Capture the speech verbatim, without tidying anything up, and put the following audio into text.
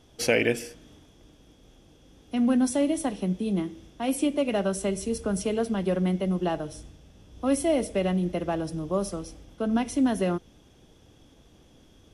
Buenos Aires. En Buenos Aires, Argentina, hay siete grados Celsius con cielos mayormente nublados. Hoy se esperan intervalos nubosos, con máximas de